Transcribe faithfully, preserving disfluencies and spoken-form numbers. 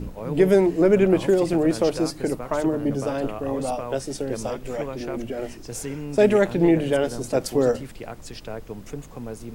Given limited materials and resources, could a primer be designed to bring about necessary site-directed mutagenesis? Site-directed mutagenesis, that's where